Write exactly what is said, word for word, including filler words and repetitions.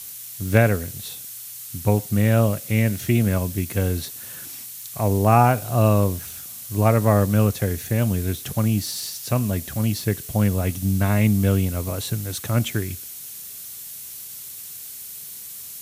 veterans, both male and female, because a lot of a lot of our military family, there's twenty something like twenty-six point nine million of us in this country.